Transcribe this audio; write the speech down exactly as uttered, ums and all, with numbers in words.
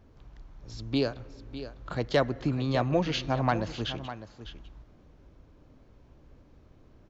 Сбер, хотя бы ты меня можешь нормально слышать?